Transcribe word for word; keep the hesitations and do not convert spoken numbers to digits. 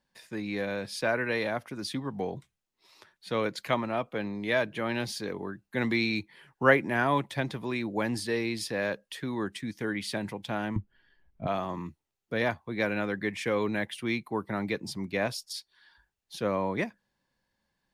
the uh, Saturday after the Super Bowl. So it's coming up, and yeah, join us. We're going to be right now tentatively Wednesdays at two or two thirty Central Time. Um, but yeah, we got another good show next week, working on getting some guests. So yeah.